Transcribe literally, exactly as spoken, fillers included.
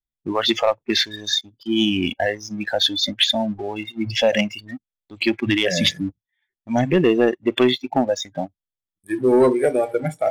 Eu gosto de falar com pessoas assim que as indicações sempre são boas e diferentes, né? Do que eu poderia é. assistir. Mas beleza, depois a gente conversa então. De boa, obrigadão, até mais tarde.